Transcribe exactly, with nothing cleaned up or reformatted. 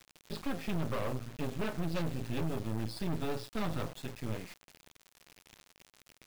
The description above is representative of a receiver startup situation.